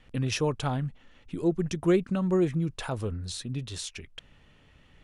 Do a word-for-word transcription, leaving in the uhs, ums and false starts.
In a short time he opened a great number of new taverns in the district.